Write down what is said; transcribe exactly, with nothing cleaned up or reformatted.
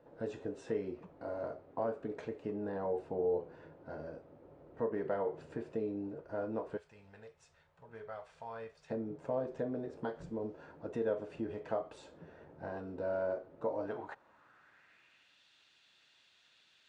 As you can see, uh, I've been clicking now for uh, probably about fifteen, uh, not fifteen minutes, probably about five, ten, five, ten minutes maximum. I did have a few hiccups and uh, got a little